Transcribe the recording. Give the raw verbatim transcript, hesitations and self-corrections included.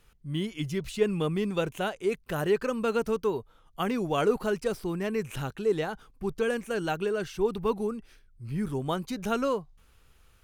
मी Egyptian ममींवरचा एक कार्यक्रम बघत होतो आणि वाळूखालच्या सोन्याने झाकलेल्या पुतळ्यांचा लागलेला शोध बघून मी रोमांचित झालो.